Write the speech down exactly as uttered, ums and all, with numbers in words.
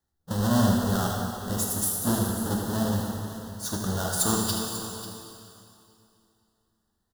Ne, ja estis tiom probleme sub la sorĉo.